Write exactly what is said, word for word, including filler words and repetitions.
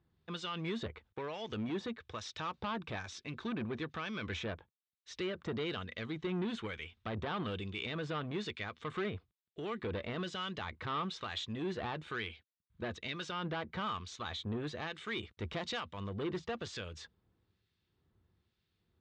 Amazon Music, or all the music plus top podcasts included with your Prime membership. Stay up to date on everything newsworthy by downloading the Amazon Music app for free. Or go to amazon.com slash news ad free. That's amazon.com slash news ad free to catch up on the latest episodes.